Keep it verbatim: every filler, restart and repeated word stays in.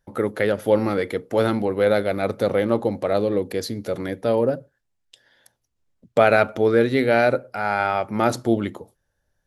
No creo que haya forma de que puedan volver a ganar terreno comparado a lo que es Internet ahora para poder llegar a más público.